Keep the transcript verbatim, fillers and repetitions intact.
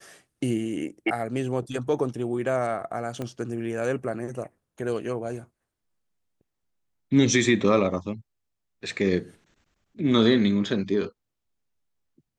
y al mismo tiempo contribuir a, a la sostenibilidad del planeta, creo yo, vaya. No, sí, sí, toda la razón. Es que no tiene ningún sentido.